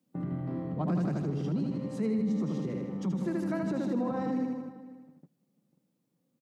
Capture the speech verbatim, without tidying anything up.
私たちと一緒に聖日として直接感謝してもらえる